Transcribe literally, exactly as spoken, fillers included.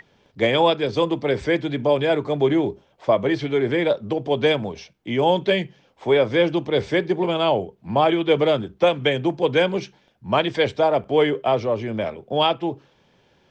Ganhou a adesão do prefeito de Balneário Camboriú, Fabrício de Oliveira, do Podemos. E ontem foi a vez do prefeito de Blumenau, Mário Debrandi, também do Podemos, manifestar apoio a Jorginho Melo. Um ato